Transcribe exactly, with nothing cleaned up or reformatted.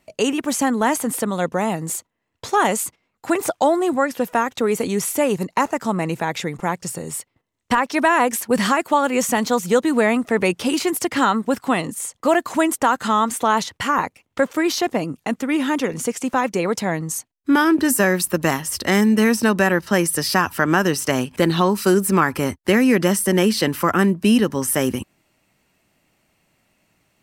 eighty percent less than similar brands. Plus, Quince only works with factories that use safe and ethical manufacturing practices. Pack your bags with high-quality essentials you'll be wearing for vacations to come with Quince. Go to quince.com slash pack for free shipping and three sixty-five day returns. Mom deserves the best, and there's no better place to shop for Mother's Day than Whole Foods Market. They're your destination for unbeatable savings.